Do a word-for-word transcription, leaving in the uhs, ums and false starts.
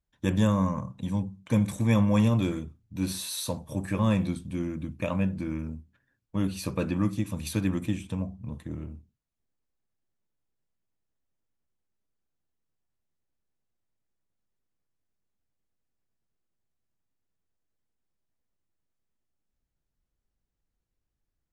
Il y a bien, ils vont quand même trouver un moyen de, de s'en procurer un et de, de, de permettre de, ouais, qu'il soit pas débloqué, enfin qu'il soit débloqué justement. Donc, euh,